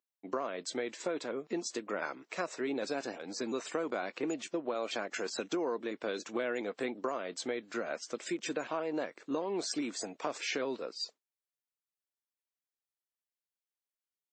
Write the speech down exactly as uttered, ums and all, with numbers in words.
Bridesmaid photo, Instagram. Katharina Zeta-Jones in the throwback image. The Welsh actress adorably posed wearing a pink bridesmaid dress that featured a high neck, long sleeves and puff shoulders.